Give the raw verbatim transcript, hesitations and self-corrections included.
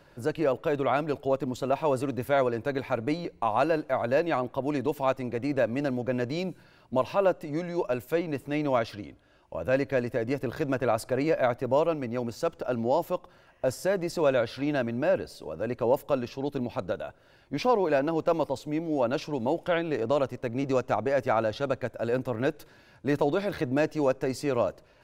زكي القائد العام للقوات المسلحة وزير الدفاع والإنتاج الحربي على الإعلان عن قبول دفعة جديدة من المجندين مرحلة يوليو ألفين واثنين وعشرين، وذلك لتأدية الخدمة العسكرية اعتبارا من يوم السبت الموافق السادس والعشرين من مارس، وذلك وفقا للشروط المحددة. يشار إلى أنه تم تصميم ونشر موقع لإدارة التجنيد والتعبئة على شبكة الإنترنت لتوضيح الخدمات والتيسيرات.